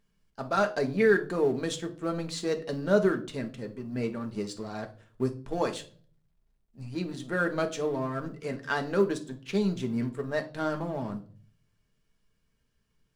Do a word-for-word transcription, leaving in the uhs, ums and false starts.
About a year ago, Mister Fleming said another attempt had been made on his life with poison. He was very much alarmed, and I noticed a change in him from that time on.